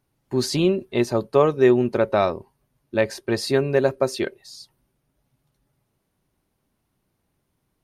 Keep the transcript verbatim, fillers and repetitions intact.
Poussin es autor de un tratado, "La expresión de las pasiones".